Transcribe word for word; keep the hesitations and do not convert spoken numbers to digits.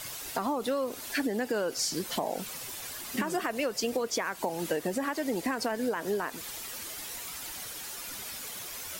然后我就看着那个石头，它是还没有经过加工的，可是它就是你看得出来是蓝蓝。